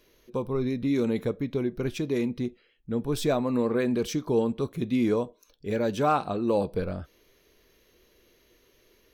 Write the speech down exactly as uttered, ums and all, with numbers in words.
Il popolo di Dio nei capitoli precedenti, non possiamo non renderci conto che Dio era già all'opera.